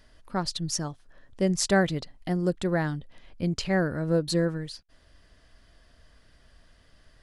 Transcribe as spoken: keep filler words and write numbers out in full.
crossed himself, then started and looked around, in terror of observers.